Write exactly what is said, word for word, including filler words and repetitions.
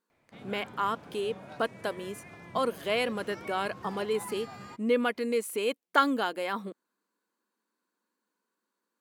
میں آپ کے بدتمیز اور غیر مددگار عملے سے نمٹنے سے تنگ آ گیا ہوں۔